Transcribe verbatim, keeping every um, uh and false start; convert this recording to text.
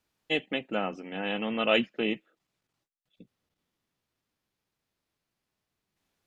etmek lazım ya. Yani onları ayıklayıp